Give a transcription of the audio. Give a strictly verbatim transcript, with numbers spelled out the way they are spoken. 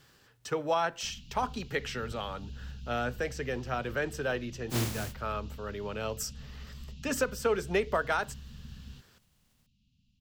to watch talkie pictures on. Uh, thanks again, Todd. Events at I D ten T dot com for anyone else. This episode is Nate Bargatze.